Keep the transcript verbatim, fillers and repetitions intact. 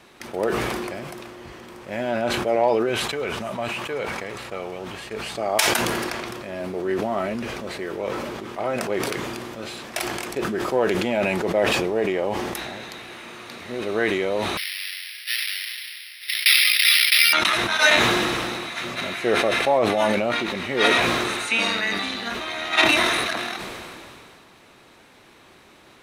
Port, okay. And that's about all there is to it. There's not much to it, okay. So we'll just hit stop and we'll rewind. Let's see here. Well, I, wait, wait. Let's hit record again and go back to the radio. Right. Here's the radio. I'm sure if I pause long enough, you can hear it.